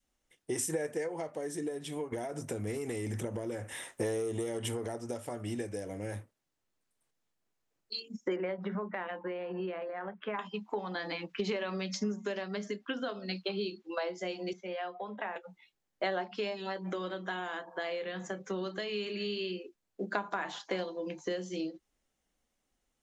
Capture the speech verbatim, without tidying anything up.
Esse né, até o rapaz, ele é advogado também, né? Ele trabalha, é, ele é o advogado da família dela, não é? Isso, ele é advogado, e aí, e aí ela que é a ricona, né? Porque geralmente nos doramas é sempre os homens, né, que é rico, mas aí nesse aí é o contrário. Ela que é a dona da, da herança toda e ele o capacho dela, vamos dizer assim.